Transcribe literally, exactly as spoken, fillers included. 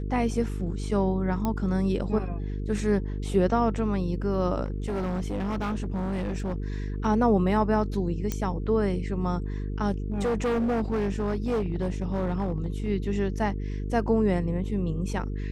带一些辅修，然后可能也会就是学到这么一个这个东西。然后当时朋友也是说啊，那我们要不要组一个小队什么啊，就周末或者说业余的时候，然后我们去就是在在公园里面去冥想。